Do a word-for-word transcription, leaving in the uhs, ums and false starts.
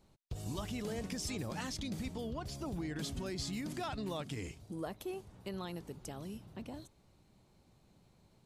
Lucky Land Casino, asking people, what's the weirdest place you've gotten lucky? Lucky? In line at the deli, I guess?